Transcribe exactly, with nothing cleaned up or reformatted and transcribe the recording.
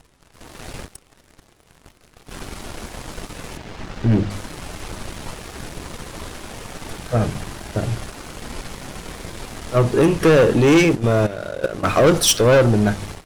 امم فاهم فاهم. طب انت ليه ما ما حاولتش تغير منها؟